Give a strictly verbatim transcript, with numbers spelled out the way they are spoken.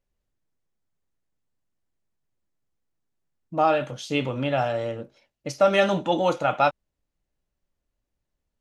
Vale, pues sí, pues mira, eh, he estado mirando un poco vuestra página.